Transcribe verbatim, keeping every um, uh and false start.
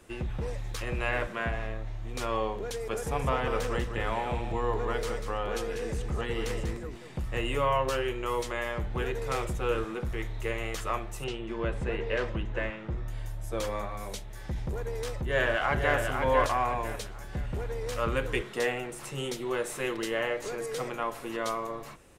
And that, man, you know, for somebody to break their own world record, bro, it's crazy. And you already know, man, when it comes to the Olympic Games, I'm Team U S A everything. So, um, yeah, I got yeah, some I more got, um, Olympic Games Team U S A reactions coming out for y'all.